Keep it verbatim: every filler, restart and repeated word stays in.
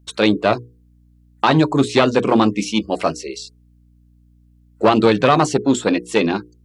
treinta, año crucial del romanticismo francés. Cuando el drama se puso en escena,